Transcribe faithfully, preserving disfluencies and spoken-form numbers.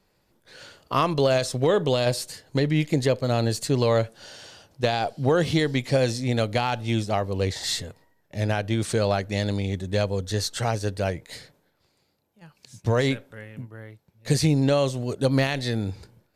I'm blessed. We're blessed. Maybe you can jump in on this too, Laura, that we're here because, you know, God used our relationship. And I do feel like the enemy, the devil, just tries to like yeah. break. Separate and break. Because yeah. he knows what, imagine